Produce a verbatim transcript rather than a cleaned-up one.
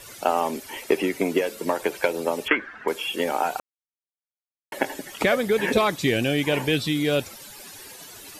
um, if you can get DeMarcus Cousins on the cheap, which, you know, I Kevin, good to talk to you. I know you got a busy uh,